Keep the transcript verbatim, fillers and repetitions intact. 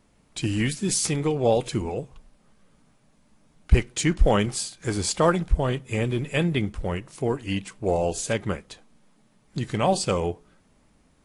To use this single wall tool, pick two points as a starting point and an ending point for each wall segment. You can also